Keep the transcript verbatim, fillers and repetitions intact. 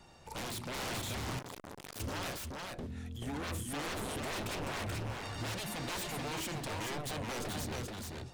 What? What? You're, you're, ready for distribution to homes and businesses.